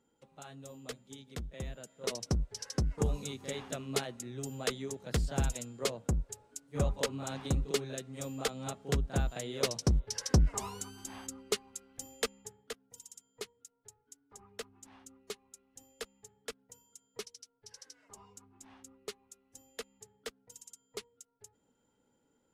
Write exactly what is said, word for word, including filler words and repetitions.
Paano magiging pera to? Kung ika'y tamad, lumayo ka sa'kin bro. Yoko maging tulad nyo, mga puta kayo.